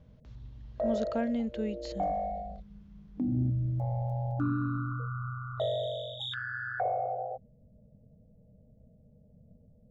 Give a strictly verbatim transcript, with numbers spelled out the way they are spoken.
музыкальная интуиция